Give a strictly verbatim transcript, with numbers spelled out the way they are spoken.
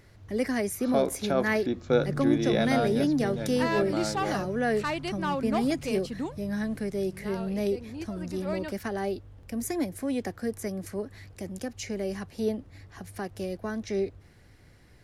呢個係史無前例，公眾呢理應有機會考慮同辯論一條影響佢哋權利同義務嘅法例。咁聲明呼籲特區政府緊急處理合憲合法嘅關注。